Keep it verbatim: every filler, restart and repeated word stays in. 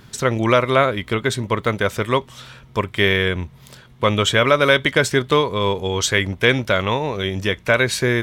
estrangularla, y creo que es importante hacerlo porque cuando se habla de la épica es cierto, o, o se intenta, ¿no?, inyectar ese